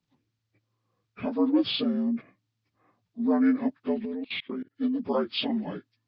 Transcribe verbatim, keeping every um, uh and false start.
covered with sand, running up the little street in the bright sunlight.